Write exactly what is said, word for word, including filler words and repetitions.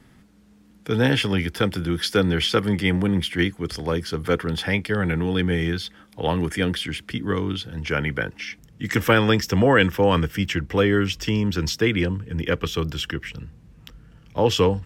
The National League attempted to extend their seven-game winning streak with the likes of veterans Hank Aaron and Willie Mays, along with youngsters Pete Rose and Johnny Bench. You can find links to more info on the featured players, teams, and stadium in the episode description. Also,